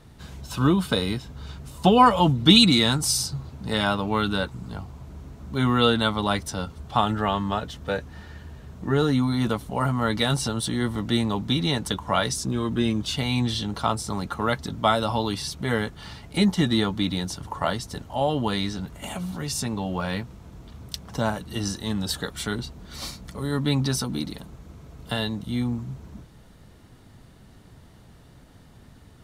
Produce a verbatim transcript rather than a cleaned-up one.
through faith, for obedience. Yeah, the word that, you know, we really never like to ponder on much, but really you were either for him or against him, so you were being obedient to Christ, and you were being changed and constantly corrected by the Holy Spirit into the obedience of Christ in all ways, in every single way that is in the Scriptures, or you were being disobedient, and you